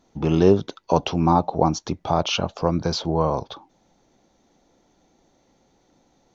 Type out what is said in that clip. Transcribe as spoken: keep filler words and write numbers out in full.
be lived or to mark one's departure from this world.